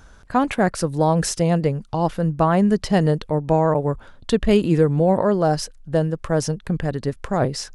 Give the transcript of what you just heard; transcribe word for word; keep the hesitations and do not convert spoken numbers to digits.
Contracts of long standing often bind the tenant or borrower to pay either more or less than the present competitive price.